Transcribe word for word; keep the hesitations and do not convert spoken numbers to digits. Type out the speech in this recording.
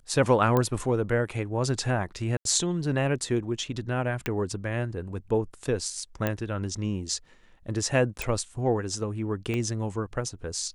Several hours before the barricade was attacked, he had assumed an attitude which he did not afterwards abandon, with both fists planted on his knees, and his head thrust forward as though he were gazing over a precipice.